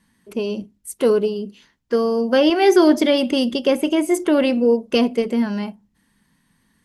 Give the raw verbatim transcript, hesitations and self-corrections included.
थे स्टोरी। तो वही मैं सोच रही थी कि कैसे कैसे स्टोरी बुक कहते थे हमें।